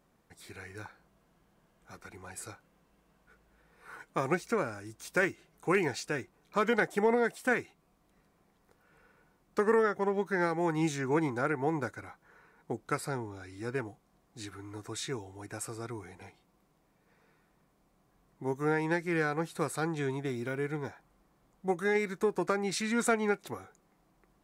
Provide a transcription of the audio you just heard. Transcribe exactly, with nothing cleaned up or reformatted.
嫌いだ。当たり前さ。あの人は生きたい、恋がしたい、派手な着物が着たい。ところがこの僕がもうにじゅうごになるもんだから、おっかさんは嫌でも自分の年を思い出さざるを得ない。僕がいなければあの人はさんじゅうにでいられるが、僕がいると途端によんじゅうさんになっちまう。